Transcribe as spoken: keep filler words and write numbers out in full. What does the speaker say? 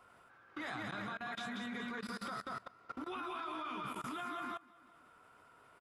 Yeah, that might actually be a good place to start. Whoa, whoa, whoa!